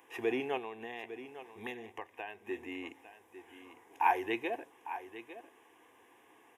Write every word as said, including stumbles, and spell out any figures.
Severino non è meno importante di Heidegger, Heidegger